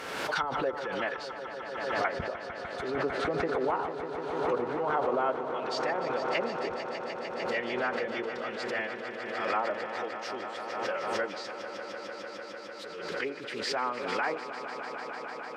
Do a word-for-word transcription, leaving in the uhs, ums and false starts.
complex in medicine. Right? So it's going to take a while. But if you don't have a lot of understanding of anything, then you're not going to be able to understand a lot of the whole truths that are very simple. So the debate between sound and light